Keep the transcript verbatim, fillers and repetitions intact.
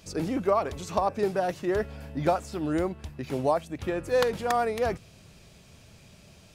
And you got it. Just hop in back here. You got some room. You can watch the kids. Hey, Johnny, yeah.